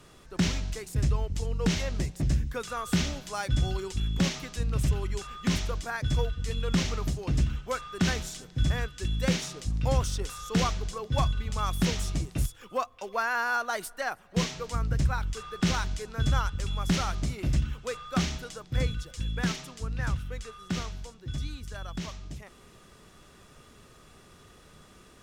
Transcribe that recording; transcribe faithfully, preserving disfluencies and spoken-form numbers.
The briefcase and don't pull no gimmicks, cause I'm smooth like oil. Put kids in the soil, used to pack coke in aluminum foil. Work the night shift and the day shift, all shifts, so I could blow up, be my associates. What a wild lifestyle, work around the clock with the clock and a knot in my sock, yeah. Wake up to the pager, bound to announce, fingers is numb from the G's that I fucking can't.